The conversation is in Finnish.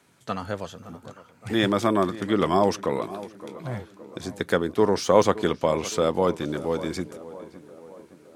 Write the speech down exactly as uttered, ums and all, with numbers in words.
Tänä hevosena. Niin, mä sanoin, että kyllä mä uskallan. Ja sitten kävin Turussa osakilpailussa ja voitin, niin voitin sitten